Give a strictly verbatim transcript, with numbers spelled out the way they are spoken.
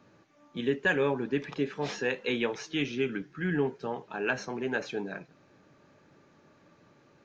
Il est alors le député français ayant siégé le plus longtemps à l'Assemblée nationale.